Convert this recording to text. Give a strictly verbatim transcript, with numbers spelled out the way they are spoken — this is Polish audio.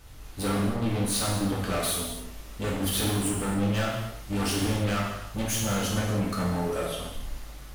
Zagadnęli więc sami do klasu, jakby w celu uzupełnienia i ożywienia nieprzynależnego nikomu obrazu.